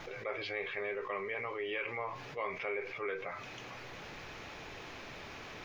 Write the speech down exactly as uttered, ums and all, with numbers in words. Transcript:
gracias al ingeniero colombiano Guillermo González Zuleta.